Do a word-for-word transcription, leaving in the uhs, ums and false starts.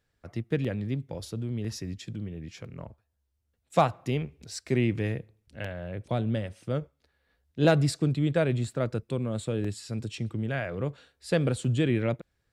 per gli anni d'imposta duemilasedici duemiladiciannove. Infatti, scrive eh, qua il M E F, la discontinuità registrata attorno alla soglia dei sessantacinquemila euro sembra suggerire la